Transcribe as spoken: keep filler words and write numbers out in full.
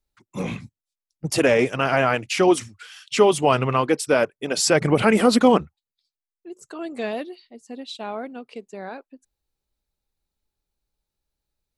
today, and I, I chose chose one, and I'll get to that in a second. But honey, how's it going? It's going good. I just had a shower. No kids are up. It's